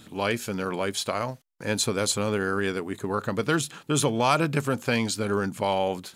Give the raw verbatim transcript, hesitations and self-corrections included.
life and their lifestyle. And so that's another area that we could work on. But there's there's a lot of different things that are involved